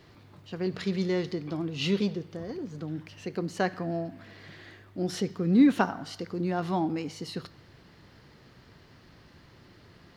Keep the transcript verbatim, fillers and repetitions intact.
J'avais le privilège d'être dans le jury de thèse, donc c'est comme ça qu'on on s'est connus. Enfin, on s'était connus avant, mais c'est surtout